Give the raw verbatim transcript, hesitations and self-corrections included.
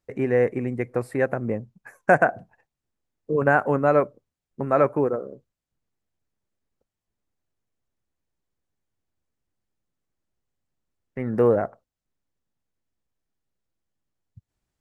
y le, y le inyectó SIDA también. Una, una, lo- una locura. Sin duda.